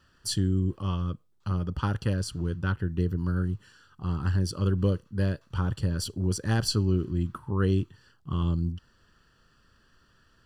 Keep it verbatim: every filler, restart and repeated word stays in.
to uh, uh, the podcast with Doctor David Murray, uh, his other book. That podcast was absolutely great. Um,